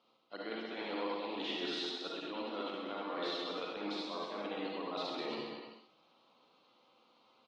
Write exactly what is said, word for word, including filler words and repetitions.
A good thing about English is that you don't have to memorize whether things are feminine or masculine.